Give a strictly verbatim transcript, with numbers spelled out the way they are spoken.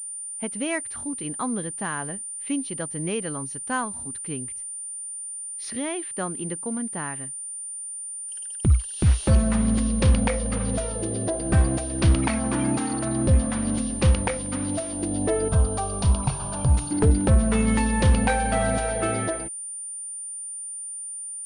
Het werkt goed in andere talen, vind je dat de Nederlandse taal goed klinkt? Schrijf dan in de commentaren.